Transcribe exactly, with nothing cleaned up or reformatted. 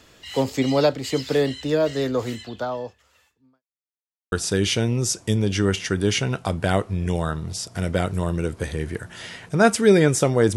confirmó la prisión preventiva de los imputados. Conversations in the Jewish tradition about norms and about normative behavior. And that's really in some ways